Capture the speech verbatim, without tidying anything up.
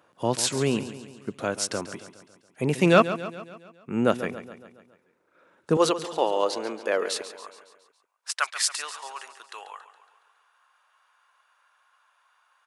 "All serene," replied Stumpy. "Anything up?" "Nothing." There was a pause, an embarrassing one. Stumpy still holding the door.